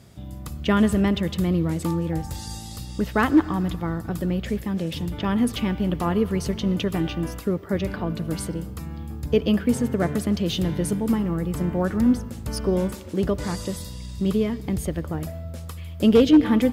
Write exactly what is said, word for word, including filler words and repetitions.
John is a mentor to many rising leaders. With Ratna Amitavar of the Maitree Foundation, John has championed a body of research and interventions through a project called Diversity. It increases the representation of visible minorities in boardrooms, schools, legal practice, media, and civic life. Engaging hundreds